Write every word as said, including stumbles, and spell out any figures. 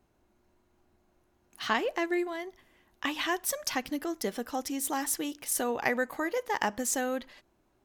Hi everyone! I had some technical difficulties last week, so I recorded the episode